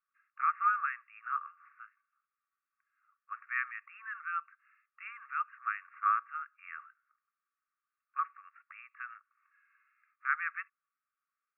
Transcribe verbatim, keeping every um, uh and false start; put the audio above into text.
Da soll mein Diener auch sein. Und wer mir dienen wird, den wird mein Vater ehren. Lasst uns beten. Herr, wir bitten